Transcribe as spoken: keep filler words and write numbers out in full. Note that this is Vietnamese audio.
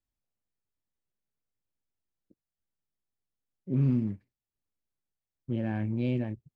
Ừ, vậy là nghe là